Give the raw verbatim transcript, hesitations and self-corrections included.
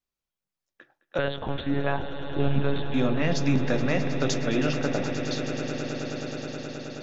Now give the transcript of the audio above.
És considerat un dels pioners d'Internet dels Països Catalans.